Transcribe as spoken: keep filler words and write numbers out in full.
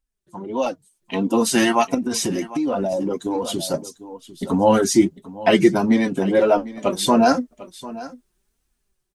igual. Entonces es bastante selectiva la, lo que vos usás. Y como vos decís, hay que también entender a la persona